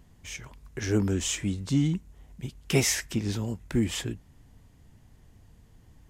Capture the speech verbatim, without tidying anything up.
Je, je me suis dit, mais qu'est-ce qu'ils ont pu se